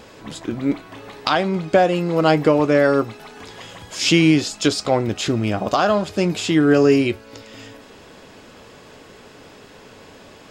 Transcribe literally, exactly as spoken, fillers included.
I'm betting when I go there, she's just going to chew me out. I don't think she really